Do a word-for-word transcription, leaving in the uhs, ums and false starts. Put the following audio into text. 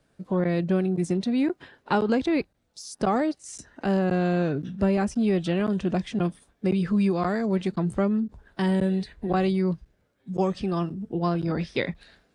for uh, joining this interview. I would like to start uh, by asking you a general introduction of maybe who you are, where do you come from, and what are you working on while you're here?